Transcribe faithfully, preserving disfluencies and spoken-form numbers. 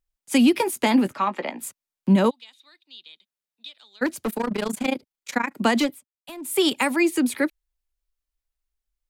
so you can spend with confidence. No guesswork needed. Get alerts before bills hit, track budgets, and see every subscription